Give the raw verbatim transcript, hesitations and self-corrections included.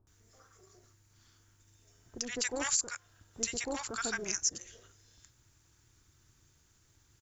Третьяковка, Хабенский.